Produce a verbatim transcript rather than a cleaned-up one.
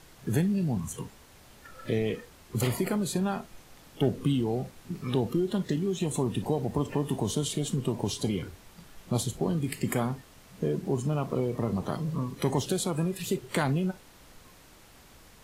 δεν είναι μόνο αυτό. Ε, βρεθήκαμε σε ένα τοπίο, το οποίο ήταν τελείως διαφορετικό από πρώτο πρώτο του είκοσι τέσσερα σχέση με το είκοσι τρία. Να σας πω ενδεικτικά ε, ορισμένα ε, πράγματα. Mm. Το είκοσι τέσσερα δεν έτρεχε κανένα